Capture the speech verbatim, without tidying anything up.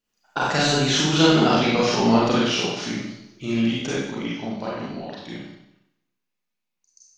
A casa di Susan arriva sua madre Sophie, in lite con il compagno Morty.